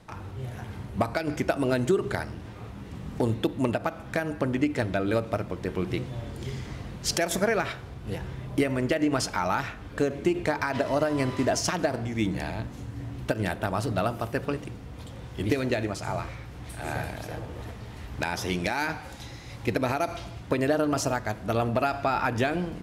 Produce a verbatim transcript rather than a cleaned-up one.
Bahkan kita menganjurkan untuk mendapatkan pendidikan dan lewat partai politik secara sukarela. Ya. Yang menjadi masalah ketika ada orang yang tidak sadar dirinya ternyata masuk dalam partai politik. Itu yang menjadi masalah. Nah, sehingga kita berharap penyadaran masyarakat dalam beberapa ajang